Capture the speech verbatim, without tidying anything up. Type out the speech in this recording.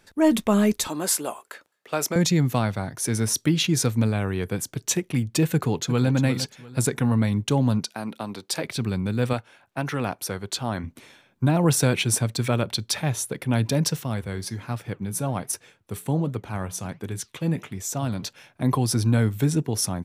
Read by Thomas Locke. Plasmodium vivax is a species of malaria that's particularly difficult to eliminate as it can remain dormant and undetectable in the liver and relapse over time. Now researchers have developed a test that can identify those who have hypnozoites, the form of the parasite that is clinically silent and causes no visible signs